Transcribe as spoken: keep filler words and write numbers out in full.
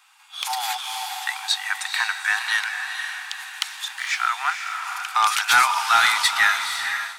thing, so you have to kind of bend in. So you try one, um, and that'll allow you to get